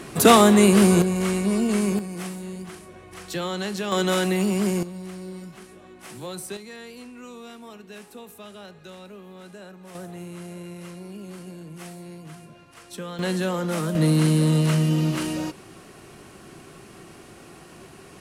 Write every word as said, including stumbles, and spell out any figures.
تانی جان جانانی واسه این روح مرده تو فقط دارو و درمانی جان جانانی.